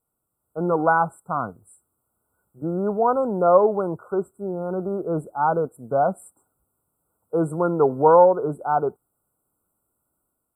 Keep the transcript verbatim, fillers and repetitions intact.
and the last times. Do you want to know when Christianity is at its best? Is when the world is at its